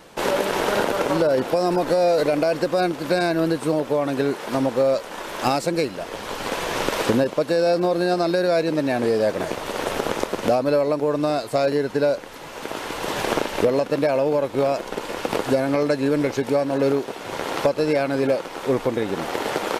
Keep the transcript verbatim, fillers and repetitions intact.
ഇല്ല, ഇപ്പോൾ നമുക്ക് രണ്ടായിരത്തി പതിനെട്ടിനെ അനുബന്ധിച്ച് നോക്കുകയാണെങ്കിൽ നമുക്ക് ആശങ്കയില്ല. പിന്നെ ഇപ്പോൾ ചെയ്തതെന്ന് പറഞ്ഞു കഴിഞ്ഞാൽ നല്ലൊരു കാര്യം തന്നെയാണ് ചെയ്തേക്കണേ. ഡാമിൽ വെള്ളം കൂടുന്ന സാഹചര്യത്തിൽ വെള്ളത്തിൻ്റെ അളവ് കുറയ്ക്കുക, ജനങ്ങളുടെ ജീവൻ രക്ഷിക്കുക എന്നുള്ളൊരു പദ്ധതിയാണ് ഇതിൽ ഉൾക്കൊണ്ടിരിക്കുന്നത്.